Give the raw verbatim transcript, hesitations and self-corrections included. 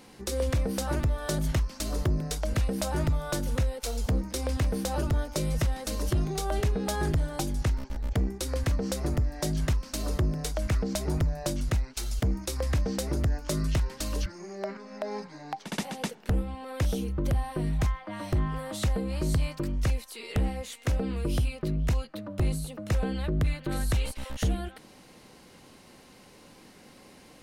Не формат, не формат, в этом клубе не формат. И сзади, где мой лимонад. Это промо-хита, наша визитка. Ты втираешь промо-хит, будто песню про напиток. Здесь жарко.